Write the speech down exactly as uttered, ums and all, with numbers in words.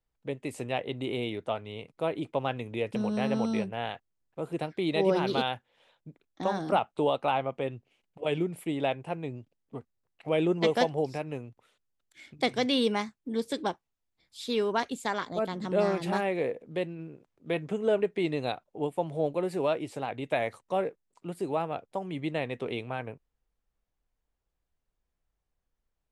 เป็นติดสัญญา เอ็น ดี เอ ออยู่ตอนนี้ก็อีกประมาณหนึ่งเดือนจะอืหมดน่าจะหมดเดือนหน้ามก็คือทั้งปีโอ้เนะที่ผ่านมา ยอย่างนี้อีกอ่าต้องปรับตัวกลายมาเป็นวัยรุ่นฟรีแลนซ์ท่านหนึ่งวัยรุ่น แต่ work ก็ from home ท่านหนึ่งอืแต่มก็ดีไหมรู้สึกแบบชิลว่าอิสระในก็การเออทำงานใช่ปะเป็นเป็นเพิ่งเริ่มได้ปีหนึ่งอะ work from home ก็รู้สึกว่าอิสระดีแต่ก็รู้สึกว่าต้องมีวินัยในตัวเองมากหนึ่ง